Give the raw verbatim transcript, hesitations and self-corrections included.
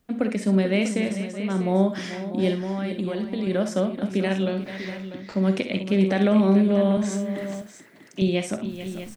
porque se humedece, se forma moho y el moho igual es peligroso aspirarlo. Como que hay que evitar los hongos y eso.